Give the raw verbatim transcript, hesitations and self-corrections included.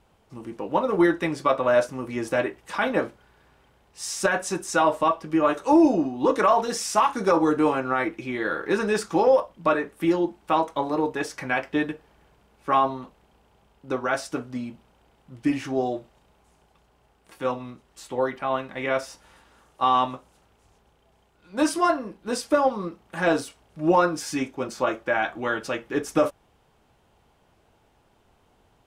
movie. But one of the weird things about the last movie is that it kind of sets itself up to be like, ooh, look at all this Sakuga we're doing right here. Isn't this cool? But it feel, felt a little disconnected from the rest of the visual film storytelling, I guess. Um, this one, this film has one sequence like that where it's like, it's the